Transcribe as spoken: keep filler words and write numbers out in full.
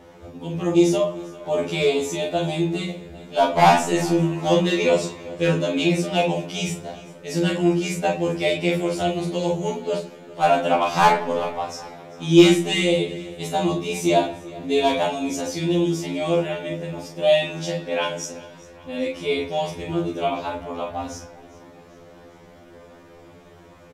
un compromiso, porque ciertamente la paz es un don de Dios, pero también es una conquista. Es una conquista porque hay que esforzarnos todos juntos para trabajar por la paz. Y este, esta noticia de la canonización de Monseñor realmente nos trae mucha esperanza de que todos tenemos de trabajar por la paz.